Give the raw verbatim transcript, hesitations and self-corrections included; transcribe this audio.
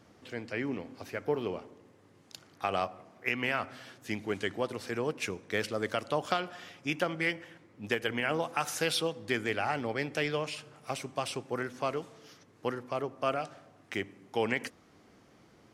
treinta y uno hacia Córdoba, a la M A cincuenta y cuatro cero ocho, que es la de Cartaojal, y también determinado acceso desde la A noventa y dos a su paso por el Faro, por el Faro para que conecte